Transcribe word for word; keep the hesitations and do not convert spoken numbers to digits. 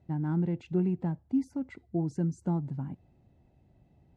namreč do leta tisoč osemsto dvajset.